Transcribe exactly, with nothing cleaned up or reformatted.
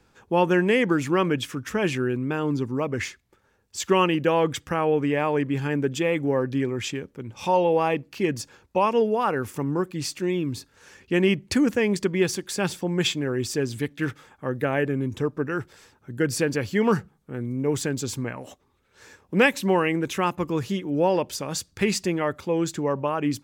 while their neighbors rummage for treasure in mounds of rubbish. Scrawny dogs prowl the alley behind the Jaguar dealership, and hollow-eyed kids bottle water from murky streams. You need two things to be a successful missionary, says Victor, our guide and interpreter: a good sense of humor and no sense of smell. Well, next morning, the tropical heat wallops us, pasting our clothes to our bodies.